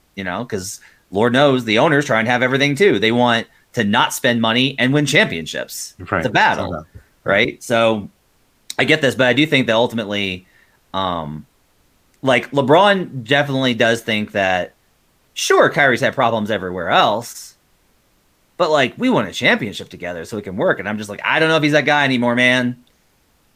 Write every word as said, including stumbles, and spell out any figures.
you know, because Lord knows the owners try and have everything too. They want to not spend money and win championships. Right. It's a battle, so right? So I get this, but I do think that ultimately, um, like LeBron definitely does think that, sure, Kyrie's had problems everywhere else, but like we won a championship together so it can work. And I'm just like, I don't know if he's that guy anymore, man.